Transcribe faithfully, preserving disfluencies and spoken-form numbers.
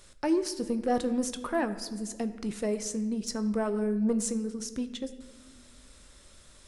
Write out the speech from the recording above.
I used to think that of Mister Kraus with his empty face and neat umbrella and mincing little speeches.